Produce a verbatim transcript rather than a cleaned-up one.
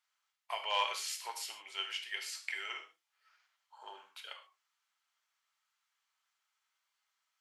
aber es ist trotzdem ein sehr wichtiger Skill und ja.